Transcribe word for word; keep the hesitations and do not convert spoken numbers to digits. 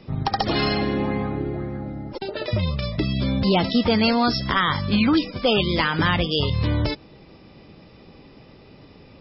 Y aquí tenemos a Luis de la Margue.